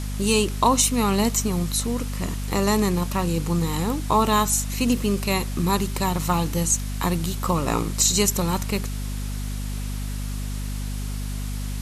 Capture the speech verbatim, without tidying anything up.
jej ośmioletnią córkę Elenę Natalię Bunę oraz Filipinkę Maricar Valdez Argicolę, trzydziestolatkę,